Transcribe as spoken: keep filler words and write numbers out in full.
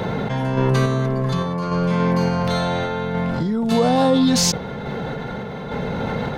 You wear your